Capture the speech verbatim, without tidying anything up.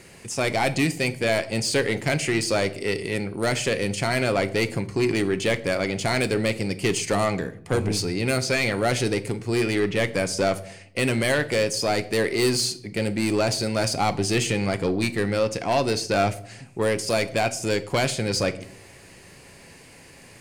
It's like, I do think that in certain countries, like in Russia and China, like they completely reject that. Like in China, they're making the kids stronger purposely. Mm-hmm. You know what I'm saying? In Russia, they completely reject that stuff. In America, it's like there is going to be less and less opposition, like a weaker military, all this stuff, where it's like, that's the question. It's like,